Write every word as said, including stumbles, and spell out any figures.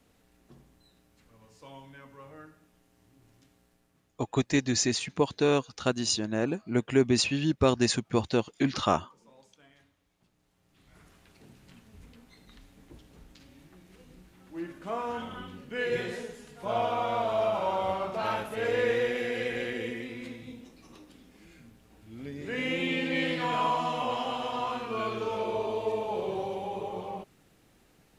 Aux côtés de ses supporters traditionnels, le club est suivi par des supporters ultras. We've come this far by faith, leaning on the Lord.